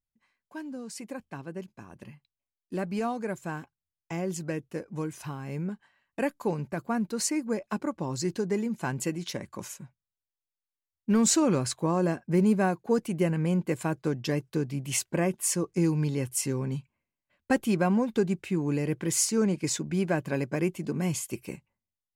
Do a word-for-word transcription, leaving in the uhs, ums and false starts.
quando si trattava del padre. La biografa Elsbeth Wolfheim racconta quanto segue a proposito dell'infanzia di Chekhov. Non solo a scuola veniva quotidianamente fatto oggetto di disprezzo e umiliazioni, pativa molto di più le repressioni che subiva tra le pareti domestiche.